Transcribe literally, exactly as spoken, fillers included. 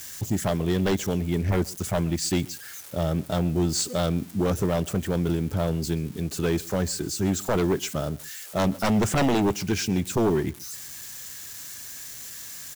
family, and later on he inherited the family seat um, and was um, worth around twenty-one million pounds in, in today's prices. So he was quite a rich man. Um, and the family were traditionally Tory.